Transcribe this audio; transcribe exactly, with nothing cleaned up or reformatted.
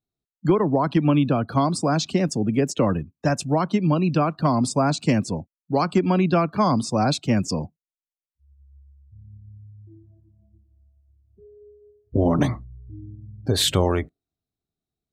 Go to rocketmoney.com slash cancel to get started. That's rocketmoney.com slash cancel. rocketmoney.com slash cancel. Warning. This story